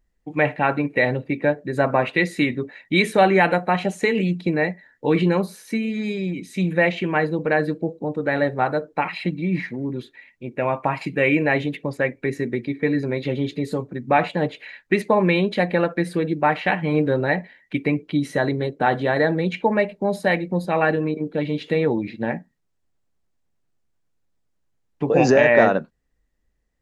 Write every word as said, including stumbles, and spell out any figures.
o mercado interno fica desabastecido. Isso aliado à taxa Selic, né? Hoje não se, se investe mais no Brasil por conta da elevada taxa de juros. Então, a partir daí, né, a gente consegue perceber que, infelizmente, a gente tem sofrido bastante, principalmente aquela pessoa de baixa renda, né? Que tem que se alimentar diariamente. Como é que consegue com o salário mínimo que a gente tem hoje, né? Tu, Pois com- é, é, cara.